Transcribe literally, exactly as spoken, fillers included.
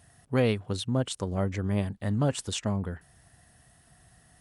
Ray was much the larger man and much the stronger.